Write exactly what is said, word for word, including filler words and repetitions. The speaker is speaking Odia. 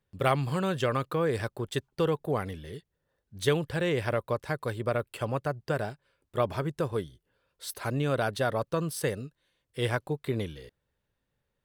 ବ୍ରାହ୍ମଣ ଜଣକ ଏହାକୁ ଚିତ୍ତୋରକୁ ଆଣିଲେ, ଯେଉଁଠାରେ ଏହାର କଥା କହିବାର କ୍ଷମତା ଦ୍ୱାରା ପ୍ରଭାବିତ ହୋଇ ସ୍ଥାନୀୟ ରାଜା ରତନ୍ ସେନ୍ ଏହାକୁ କିଣିଲେ ।